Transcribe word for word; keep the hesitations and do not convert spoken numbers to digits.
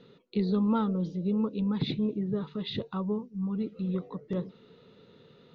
Izo mpano zirimo imashini izafasha abo muri iyo koperative